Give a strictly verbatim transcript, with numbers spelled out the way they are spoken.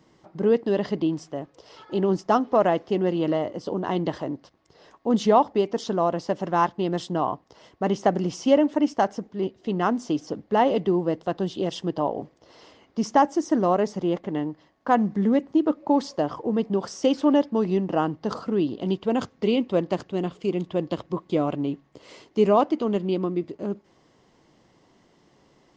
broodnodige dienste en ons dankbaarheid teenoor julle is oneindigend. Ons jaag beter salarisse vir werknemers na, maar die stabilisering van die stad se finansies bly 'n doelwit wat ons eers moet haal. Die stad se salarisrekening kan bloot nie bekostig om met nog ses honderd miljoen rand te groei in die twintig drieëntwintig twintig vyf-en-twintig boekjaar nie. Die raad het onderneem om die